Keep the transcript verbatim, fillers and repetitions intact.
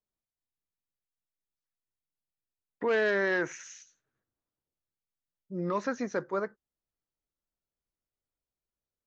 Pues no sé si se puede